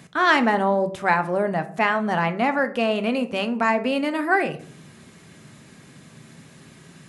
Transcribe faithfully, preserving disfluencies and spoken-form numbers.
I'm an old traveler and have found that I never gain anything by being in a hurry.